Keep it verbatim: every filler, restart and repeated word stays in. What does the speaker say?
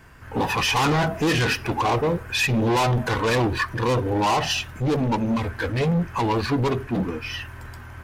La façana és estucada simulant carreus regulars i amb emmarcament a les obertures.